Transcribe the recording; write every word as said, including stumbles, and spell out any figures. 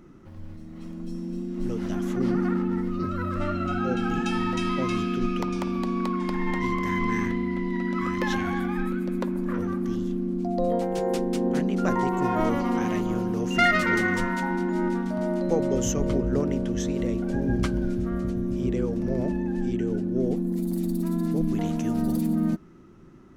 Lo Dafu, Omi, Omi Tuto, Ìdáná, Ajá, Ọ̀dí. A nígbà tí kò lọ, ara yẹn lọ fi kò lọ. Bọ́bọ̀ sọ́kò lọ nítòsí rẹ̀ ikú. Ire ọmọ, ire ọwọ́, ó gbèrè kí ó mọ̀.